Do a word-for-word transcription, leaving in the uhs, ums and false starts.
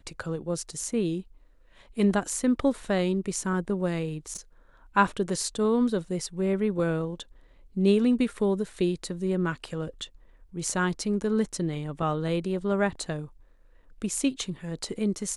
spectacle it was to see, in that simple fane beside the Wades, after the storms of this weary world, kneeling before the feet of the Immaculate, reciting the litany of Our Lady of Loretto, beseeching her to intercede